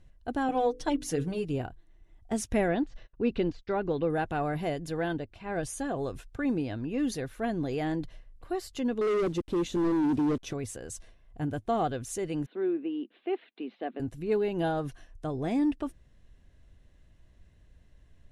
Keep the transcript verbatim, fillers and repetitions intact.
about all types of media. As parents, we can struggle to wrap our heads around a carousel of premium, user-friendly, and questionably educational media choices, and the thought of sitting through the fifty-seventh viewing of The Land Before